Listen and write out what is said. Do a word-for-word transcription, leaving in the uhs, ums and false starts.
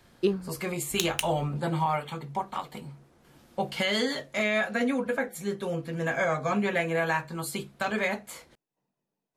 in. Så ska vi se om den har tagit bort allting. Okej, okay, eh, den gjorde faktiskt lite ont i mina ögon ju längre jag lät den att sitta, du vet.